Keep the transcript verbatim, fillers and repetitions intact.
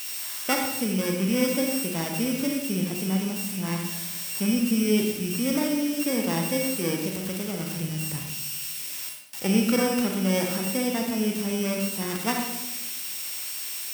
各種の無料接種がじゅうくにちに始まりますが、初日にじゅうまんにん以上が接種を受けたことが分かりました。オミクロン株の派生型に対応したワクチン